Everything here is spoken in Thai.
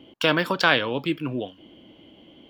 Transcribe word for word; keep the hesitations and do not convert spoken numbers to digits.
แกไม่เข้าใจเหรอว่าพี่เป็นห่วง